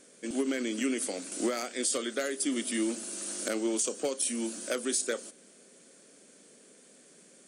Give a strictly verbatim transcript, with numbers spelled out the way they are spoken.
in women in uniform. We are in solidarity with you and we will support you every step